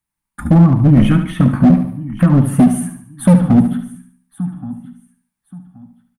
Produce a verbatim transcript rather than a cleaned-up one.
trois rue Jacques Chapouix, quarante-six, cent trente,